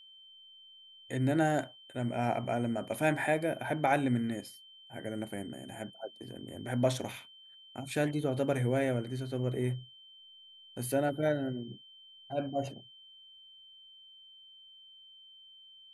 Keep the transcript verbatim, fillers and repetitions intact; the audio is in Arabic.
ان انا لما ابقى لما ابقى فاهم حاجه احب اعلم الناس الحاجه اللي انا فاهمها، يعني احب حد يعني بحب اشرح. معرفش هل دي تعتبر هوايه ولا دي تعتبر ايه، بس انا فعلا بحب اشرح.